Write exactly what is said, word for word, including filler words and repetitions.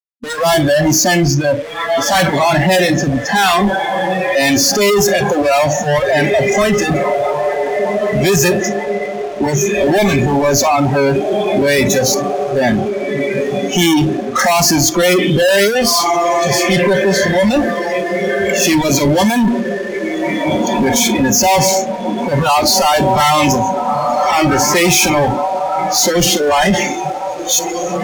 They arrive there. He sends the disciples on ahead into the town and stays at the well for an appointed visit with a woman who was on her way just then. He crosses great barriers to speak with this woman. She was a woman, which in itself put her outside bounds of conversational social life.